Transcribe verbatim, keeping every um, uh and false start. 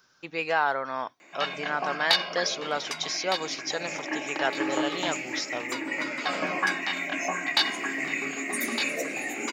si piegarono ordinatamente sulla successiva posizione fortificata della linea Gustav.